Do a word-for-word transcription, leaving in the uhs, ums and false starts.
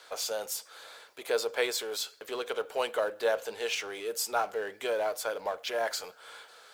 a sense, because the Pacers, if you look at their point guard depth and history, it's not very good outside of Mark Jackson.